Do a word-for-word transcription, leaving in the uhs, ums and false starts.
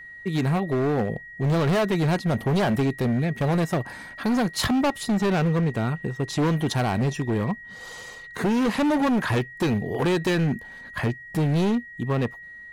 이긴 하고 운영을 해야 되긴 하지만 돈이 안 되기 때문에 병원에서 항상 찬밥 신세를 하는 겁니다. 그래서 지원도 잘 안 해주고요. 그 해묵은 갈등, 오래된 갈등이 이번에